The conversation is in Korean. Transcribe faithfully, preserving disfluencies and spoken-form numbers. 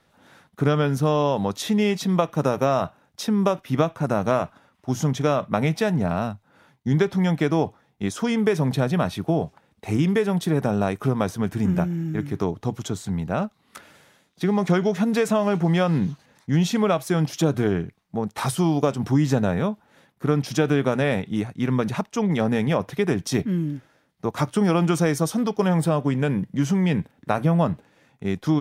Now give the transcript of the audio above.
그러면서 뭐 친이 친박하다가 친박 비박하다가 보수 정치가 망했지 않냐. 윤 대통령께도 소인배 정치하지 마시고 대인배 정치를 해달라 그런 말씀을 드린다. 음. 이렇게도 덧붙였습니다. 지금 뭐 결국 현재 상황을 보면 윤심을 앞세운 주자들 뭐 다수가 좀 보이잖아요. 그런 주자들 간의 이 이른바 이제 합종 연행이 어떻게 될지 음. 또 각종 여론조사에서 선두권을 형성하고 있는 유승민, 나경원 이 두